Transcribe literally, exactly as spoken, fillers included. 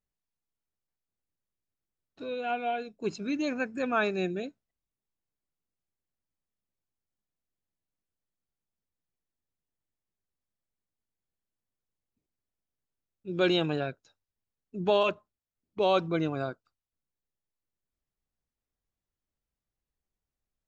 तो यार आज कुछ भी देख सकते हैं मायने में। बढ़िया मजाक था। बहुत बहुत बढ़िया मजाक था।